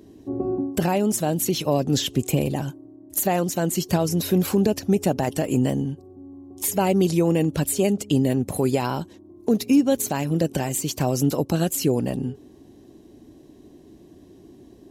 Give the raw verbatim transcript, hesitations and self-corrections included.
dreiundzwanzig Ordensspitäler, zweiundzwanzigtausendfünfhundert MitarbeiterInnen, zwei Millionen PatientInnen pro Jahr und über zweihundertdreißigtausend Operationen.